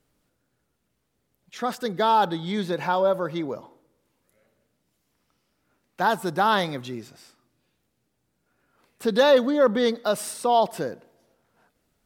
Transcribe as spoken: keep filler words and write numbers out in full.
Trusting God to use it however He will. That's the dying of Jesus. Today we are being assaulted